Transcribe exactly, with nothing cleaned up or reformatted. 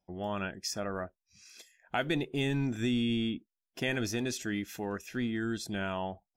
marijuana, et cetera. I've been in the cannabis industry for three years now,